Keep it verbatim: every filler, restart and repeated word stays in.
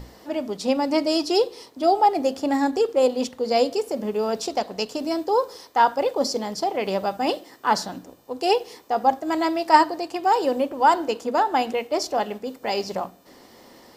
बुझे देजी जो मैंने देखी ना प्लेलिस्ट को जाइए से वीडियो अच्छी ताको देखी दिंतु तापर क्वेश्चन आंसर रेडी होगापी आसतु ओके। तो बर्तमान आम क्या देखा यूनिट वन देखा my greatest Olympic prize row